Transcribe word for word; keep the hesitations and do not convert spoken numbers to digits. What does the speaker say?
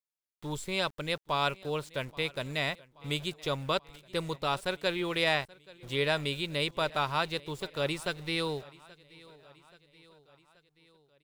तुसें अपने पार्कौर स्टंटें कन्नै मिगी चंभत ते मुतासर करी ओड़ेआ ऐ जेह्ड़ा मिगी नेईं पता हा जे तुस करी सकदे ओ।